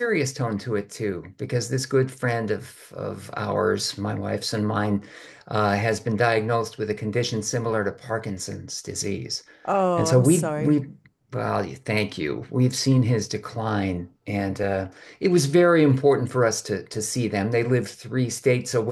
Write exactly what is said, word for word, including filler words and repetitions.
serious tone to it too, because this good friend of of ours, my wife's and mine, uh, has been diagnosed with a condition similar to Parkinson's disease. And Oh, so I'm we sorry. we well, thank you. We've seen his decline, and uh, it was very important for us to to see them. They live three states away.